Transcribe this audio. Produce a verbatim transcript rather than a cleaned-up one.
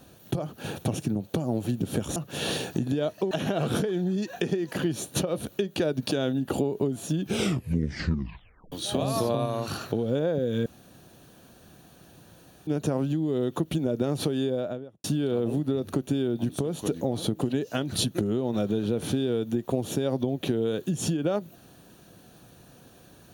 pas parce qu'ils n'ont pas envie de faire ça. Il y a Rémi et Christophe et Cad qui a un micro aussi. Bonsoir. Ouais. Une interview euh, copinade, hein. Soyez avertis, euh, vous de l'autre côté euh, du poste, on se connaît un petit peu, on a déjà fait euh, des concerts donc euh, ici et là.